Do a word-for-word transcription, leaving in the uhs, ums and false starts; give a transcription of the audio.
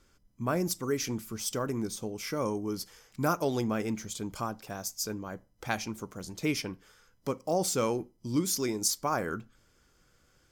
My inspiration for starting this whole show was not only my interest in podcasts and my passion for presentation, but also loosely inspired